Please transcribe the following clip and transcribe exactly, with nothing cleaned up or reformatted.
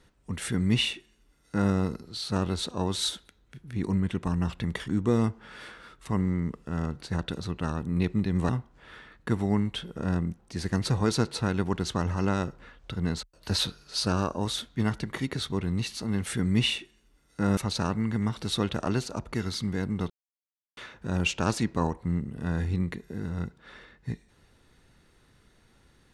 Und für mich äh, sah das aus wie unmittelbar nach dem Klüber von, äh, sie hatte also da neben dem war gewohnt, ähm, diese ganze Häuserzeile, wo das Walhalla drin ist, das sah aus wie nach dem Krieg. Es wurde nichts an den für mich äh, Fassaden gemacht, es sollte alles abgerissen werden, dort äh, Stasi-Bauten äh, hin, äh,